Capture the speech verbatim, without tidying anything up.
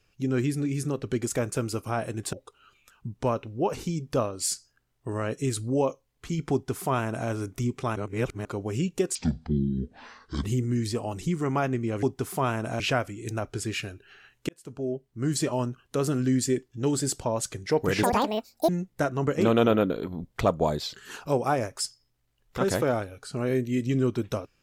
You know, he's he's not the biggest guy in terms of height and attack, but what he does, right, is what people define as a deep line where he gets the ball and he moves it on. He reminded me of what define as Xavi in that position. Gets the ball, moves it on, doesn't lose it, knows his pass, can drop it. In that number eight. No, no, no, no, no. Club wise. Oh, Ajax. Plays okay. for Ajax, right? You, you know the dot.